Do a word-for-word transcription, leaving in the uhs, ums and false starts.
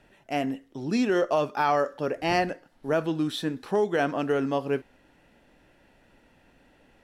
and leader of our Quran Revolution program under Al-Maghrib.